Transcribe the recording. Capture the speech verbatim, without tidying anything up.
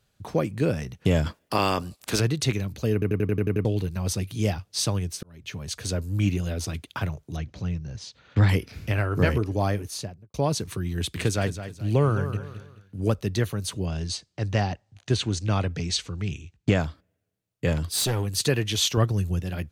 quite good. Yeah. Um, because I did take it out and play it a old, and I was like, yeah, selling it's the right choice. Because immediately I was like, I don't like playing this. Right. And I remembered right. why it sat in the closet for years, because I, I learned, learned what the difference was, and that this was not a bass for me. Yeah. Yeah. So instead of just struggling with it, I